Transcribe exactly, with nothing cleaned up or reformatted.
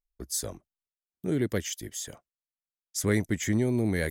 сам. Ну или почти все. Своим подчиненным и